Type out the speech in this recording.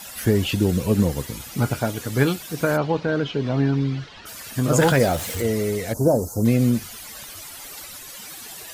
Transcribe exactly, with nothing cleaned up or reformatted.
ושידור מאוד מאוד טוב. ואתה חייב לקבל את ההערות האלה שגם הם... מה זה חייב? אתה יודע, לפעמים...